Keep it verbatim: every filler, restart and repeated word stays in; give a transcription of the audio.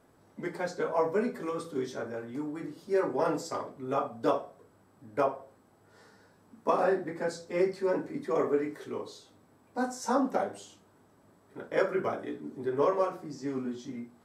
because they are very close to each other, you will hear one sound, lab, dub, dub. But because A two and P two are very close. But sometimes, you know, everybody in the normal physiology